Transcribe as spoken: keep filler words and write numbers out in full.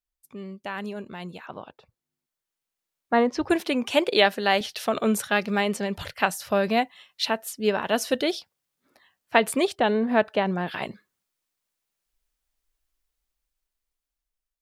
Dani und mein Ja-Wort. Meine zukünftigen kennt ihr ja vielleicht von unserer gemeinsamen Podcast-Folge. Schatz, wie war das für dich? Falls nicht, dann hört gern mal rein.